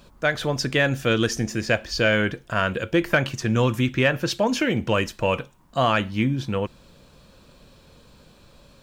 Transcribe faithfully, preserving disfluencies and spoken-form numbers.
Thanks once again for listening to this episode, and a big thank you to NordVPN for sponsoring Blades Pod. I use Nord.